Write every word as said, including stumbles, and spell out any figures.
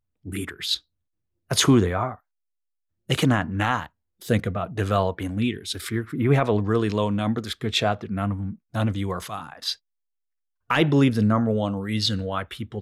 leaders. That's who they are. They cannot not think about developing leaders. If you're, you have a really low number, there's a good shot that none of them, none of you are fives. I believe the number one reason why people